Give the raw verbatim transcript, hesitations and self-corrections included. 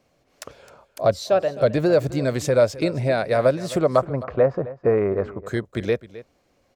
Og, Sådan. og det ved jeg, fordi når vi sætter os ind her, jeg har været lidt i tvivl om, hvilken klasse øh, jeg skulle købe billet